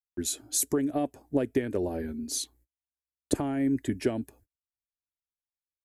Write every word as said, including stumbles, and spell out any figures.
spring up like dandelions. Time to jump